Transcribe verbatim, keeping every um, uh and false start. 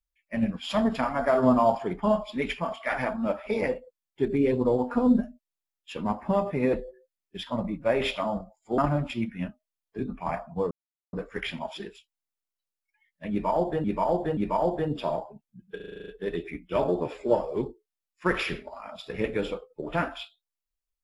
And in the summertime, I got to run all three pumps, and each pump's got to have enough head to be able to overcome that. So my pump head is going to be based on nine hundred G P M through the pipe, where that friction loss is. And you've all been, you've all been, you've all been taught uh, that if you double the flow friction-wise, the head goes up four times.